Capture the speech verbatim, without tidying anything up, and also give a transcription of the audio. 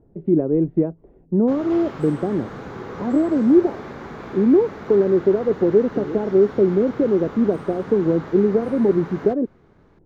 Filadelfia no abre ventanas, abre avenidas. Y no con la necesidad de poder sacar de esta inercia negativa a Carson Wentz en lugar de modificar el